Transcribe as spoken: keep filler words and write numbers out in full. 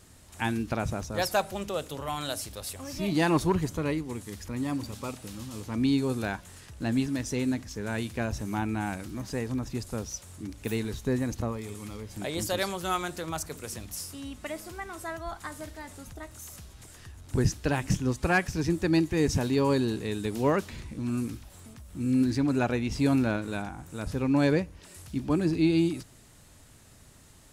Antrazazas. Ya está a punto de turrón la situación. Oye. Sí, ya nos urge estar ahí porque extrañamos aparte, ¿no? A los amigos, la, la misma escena que se da ahí cada semana, no sé, son unas fiestas increíbles. Ustedes ya han estado ahí alguna vez. Ahí estaremos nuevamente más que presentes. Y presúmenos algo acerca de tus tracks. Pues tracks, los tracks, recientemente salió el, el The Work, un, un, hicimos la reedición, la, la, la cero nueve, y bueno, y, y